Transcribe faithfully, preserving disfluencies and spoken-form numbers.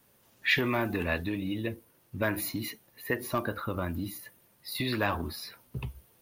Chemin de la Delisle, vingt-six, sept cent quatre-vingt-dix Suze-la-Rousse